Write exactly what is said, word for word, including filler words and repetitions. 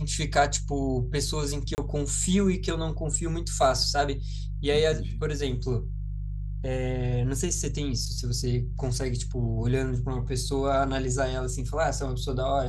identificar, tipo, pessoas em que eu confio e que eu não confio muito fácil, sabe? E aí, Entendi. por exemplo, é, não sei se você tem isso, se você consegue, tipo, olhando para uma pessoa, analisar ela assim, falar, ah, essa é uma pessoa da hora.